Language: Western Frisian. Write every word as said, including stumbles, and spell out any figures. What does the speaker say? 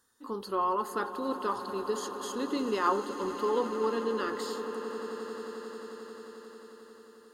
Kontrole foar toertochtriders slút yn Ljouwert om tolve oere de nachts.